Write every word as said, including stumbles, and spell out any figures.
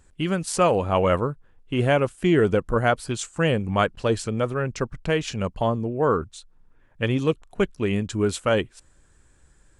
Even so, however, he had a fear that perhaps his friend might place another interpretation upon the words, and he looked quickly into his face.